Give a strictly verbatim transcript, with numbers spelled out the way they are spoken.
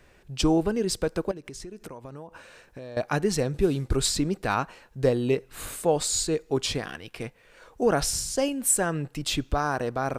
giovani rispetto a quelli che si ritrovano eh, ad esempio in prossimità delle fosse oceaniche. Ora, senza anticipare barra